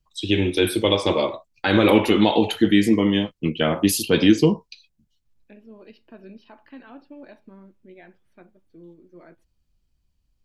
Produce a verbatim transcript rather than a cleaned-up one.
zu jedem selbst überlassen, aber einmal Auto, immer Auto gewesen bei mir. Und ja, wie ist es bei dir so? Also ich persönlich habe kein Auto. Erstmal mega interessant, was du so als